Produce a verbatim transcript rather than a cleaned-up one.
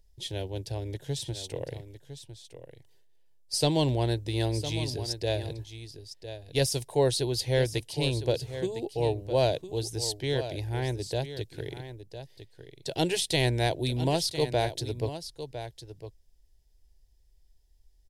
You know, when telling the Christmas you know, story. Telling the Christmas story. Someone wanted the young Someone Jesus dead. Young Jesus dead. Yes, of course, it was Herod yes, the king, but who king, or but what who was the spirit behind the, the death decree? The death decree? To understand that, we to must go back to the book. Must go back to the book.